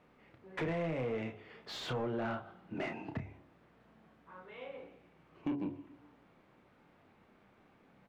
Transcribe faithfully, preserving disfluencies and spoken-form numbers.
Cree solamente. Amén.